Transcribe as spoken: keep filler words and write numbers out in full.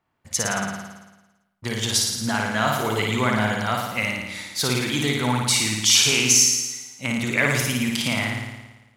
that uh, they're just not enough, or that you are not enough. And so you're either going to chase and do everything you can